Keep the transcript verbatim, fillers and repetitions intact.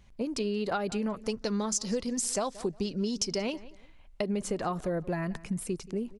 Indeed, I do not think the Masterhood himself would beat me today, admitted Arthur à Bland conceitedly.